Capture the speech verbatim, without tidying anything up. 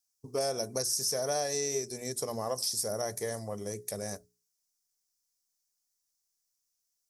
خد بالك بس سعرها ايه دنيته، انا معرفش سعرها كام ولا ايه الكلام.